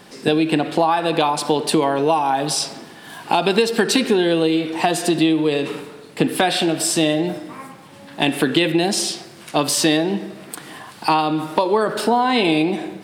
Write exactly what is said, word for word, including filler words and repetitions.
that we can apply the gospel to our lives. Uh, but this particularly has to do with confession of sin and forgiveness of sin. Um, but we're applying